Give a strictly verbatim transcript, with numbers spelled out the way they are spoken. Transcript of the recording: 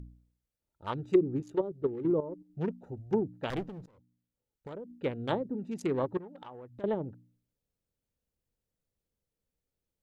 आमचेर विस्वास दवरलो म्हूण खूब्ब उपकारी तुमचो. परत केन्नाय तुमची सेवा करूंक आवडटलें आमकां.